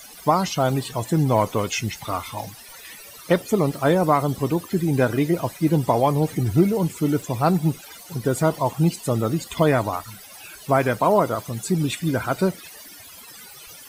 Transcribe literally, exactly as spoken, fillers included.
wahrscheinlich aus dem norddeutschen Sprachraum. Äpfel und Eier waren Produkte, die in der Regel auf jedem Bauernhof in Hülle und Fülle vorhanden und deshalb auch nicht sonderlich teuer waren. Weil der Bauer davon ziemlich viele hatte,